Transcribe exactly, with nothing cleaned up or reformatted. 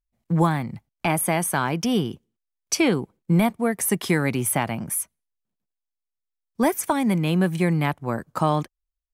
one. S S I D. two. Network security settings. Let's find the name of your network called